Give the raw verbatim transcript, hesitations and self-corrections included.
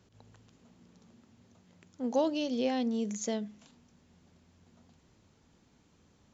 гоги леонидзе